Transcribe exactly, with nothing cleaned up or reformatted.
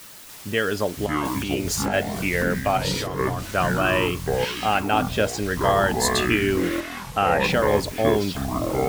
there is a lot being said here by Jean-Marc Vallée, uh, not just in regards to uh, Cheryl's own